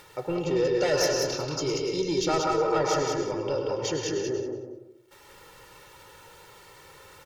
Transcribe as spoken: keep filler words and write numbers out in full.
大公爵代死堂姐伊丽莎白二世女王的王室职务。